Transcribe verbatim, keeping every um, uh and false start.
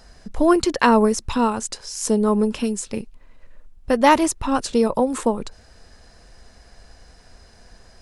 Appointed hours passed, Sir Norman Kingsley, but that is partly your own fault.